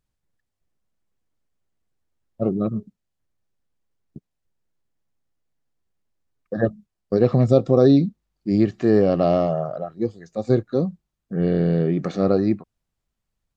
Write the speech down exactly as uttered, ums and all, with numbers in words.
Claro, claro. Podrías, podrías comenzar por ahí e irte a la, a La Rioja, que está cerca, eh, y pasar allí.